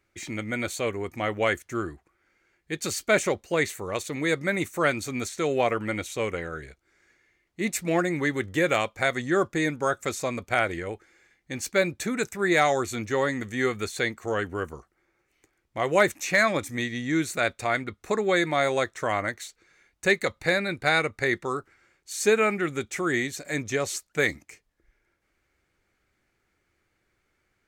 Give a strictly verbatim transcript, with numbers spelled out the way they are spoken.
of Minnesota with my wife, Drew. It's a special place for us, and we have many friends in the Stillwater, Minnesota area. Each morning we would get up, have a European breakfast on the patio, and spend two to three hours enjoying the view of the Saint Croix River. My wife challenged me to use that time to put away my electronics, take a pen and pad of paper, sit under the trees, and just think.